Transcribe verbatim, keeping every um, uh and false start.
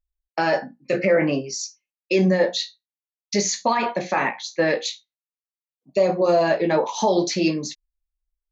uh, the Pyrenees, in that despite the fact that there were, you know, whole teams